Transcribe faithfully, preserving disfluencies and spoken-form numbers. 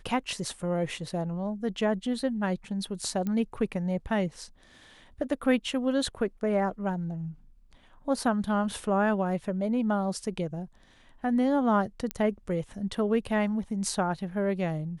catch this ferocious animal, the judges and matrons would suddenly quicken their pace, but the creature would as quickly outrun them, or sometimes fly away for many miles together, and then alight to take breath until we came within sight of her again.